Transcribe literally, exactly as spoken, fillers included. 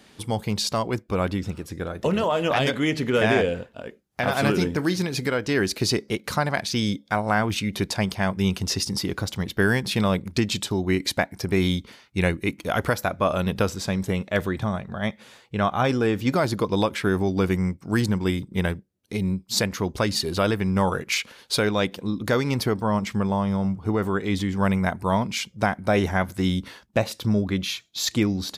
was more keen to start with, but I do think it's a good idea. Oh, no, I know. And I the, agree it's a good yeah. idea. I, and, and I think the reason it's a good idea is because it, it kind of actually allows you to take out the inconsistency of customer experience. You know, like digital, we expect to be, you know, it, I press that button, it does the same thing every time, right? You know, I live, you guys have got the luxury of all living reasonably, you know, in central places. I live in Norwich. So like going into a branch and relying on whoever it is who's running that branch, that they have the best mortgage skills